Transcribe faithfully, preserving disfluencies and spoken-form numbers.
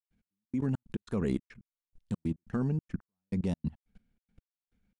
We were not discouraged, and we determined to try again.